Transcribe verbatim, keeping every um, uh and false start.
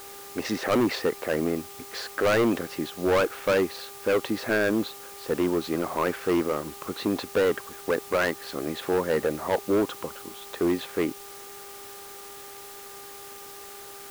Missus Honeysett came in, exclaimed at his white face, felt his hands, said he was in a high fever, and put him to bed with wet rags on his forehead and hot water bottles to his feet.